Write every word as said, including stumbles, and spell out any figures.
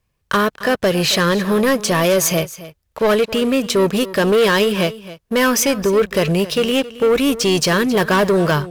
आपका परेशान होना जायज़ है। क्वालिटी में जो भी कमी आई है, मैं उसे दूर करने के लिए पूरी जी जान लगा दूंगा।